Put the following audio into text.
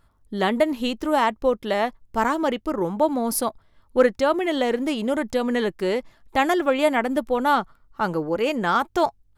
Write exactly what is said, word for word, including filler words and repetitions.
London Heathrow ஏர்போர்ட்ல பராமரிப்பு ரொம்ப மோசம். ஒரு டெர்மினல்ல இருந்து இன்னொரு டெர்மினலுக்கு டனல் வழியா நடந்து போனா அங்க ஒரே நாத்தம்.